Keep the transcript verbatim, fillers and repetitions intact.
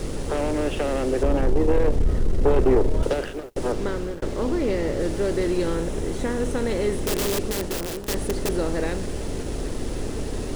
تمام شنوندگان عزیز رادیو ممنونم. آقای رادریان، شهرستان ازدواج یک مجموعه هستش که ظاهراً